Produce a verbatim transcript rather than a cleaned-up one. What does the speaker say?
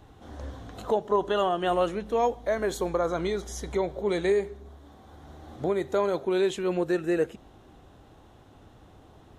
que comprou pela minha loja virtual, Emerson Braz Music. Esse aqui é um ukulele bonitão, né? O ukulele, deixa eu ver o modelo dele aqui.